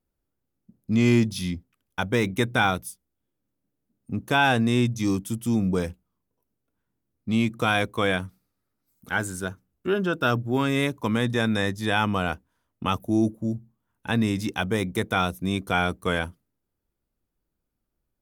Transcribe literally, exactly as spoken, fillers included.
na-eji abeg get out. Nke a na-eji ọtụtụ mgbe n'ịkọ akụkọ ya. Azịza: Prince Jota bụ onye kọmedian Naijiria a maara maka okwu a na-eji abeg get out n'ịkọ akụkọ ya.